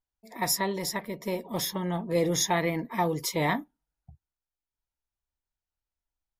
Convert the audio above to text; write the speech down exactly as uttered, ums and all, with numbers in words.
Azal dezakete ozono geruzaren ahultzea?